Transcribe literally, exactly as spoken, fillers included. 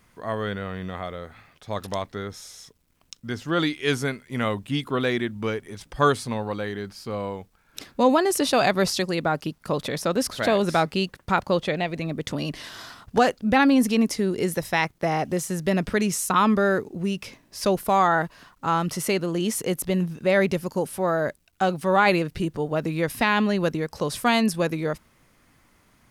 I really don't even know how to talk about this. This really isn't, you know, geek related, but it's personal related. So, well, when is the show ever strictly about geek culture? So this Facts. show is about geek, pop culture, and everything in between. What Benjamin is getting to is the fact that this has been a pretty somber week so far, um, to say the least. It's been very difficult for a variety of people, whether you're family, whether you're close friends, whether you're